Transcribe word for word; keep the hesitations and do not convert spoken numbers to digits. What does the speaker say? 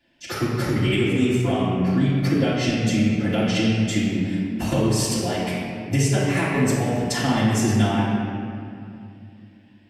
creatively, from pre-production to production to post. Like, this stuff happens all the time. This is not